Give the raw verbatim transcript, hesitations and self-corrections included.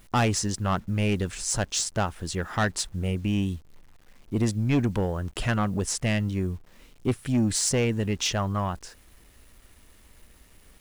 Ice is not made of such stuff as your hearts may be. It is mutable and cannot withstand you, if you say that it shall not.